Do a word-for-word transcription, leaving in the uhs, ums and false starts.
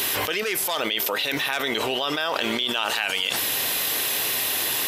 but he made fun of me for him having the Hulan mount and me not having it.